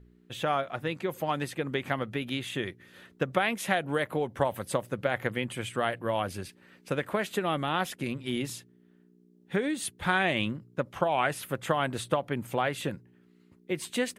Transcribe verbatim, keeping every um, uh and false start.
show, I think you'll find this is going to become a big issue. The banks had record profits off the back of interest rate rises. So the question I'm asking is, who's paying the price for trying to stop inflation? It's just